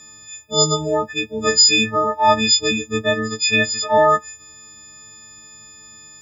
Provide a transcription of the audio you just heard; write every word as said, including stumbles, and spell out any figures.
Well, the more people that see her, obviously, the better the chances are.